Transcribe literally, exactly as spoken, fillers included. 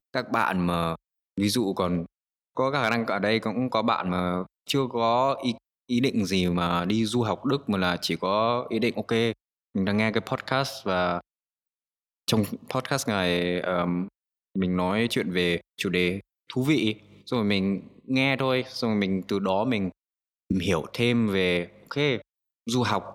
các bạn mà ví dụ còn có khả năng ở đây cũng có bạn mà chưa có ý, ý định gì mà đi du học Đức, mà là chỉ có ý định ok mình đang nghe cái podcast, và trong podcast này um, mình nói chuyện về chủ đề thú vị, rồi mình nghe thôi, rồi mình từ đó mình hiểu thêm về ok du học